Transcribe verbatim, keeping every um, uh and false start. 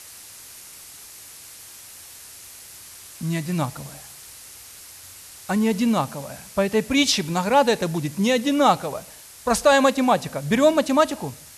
не одинаковая. А не одинаковая. По этой притче награда это будет не одинаковая. Простая математика. Берем математику,